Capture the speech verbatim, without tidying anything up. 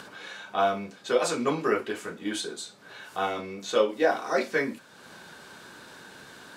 Um, so it has a number of different uses. Um, so yeah, I think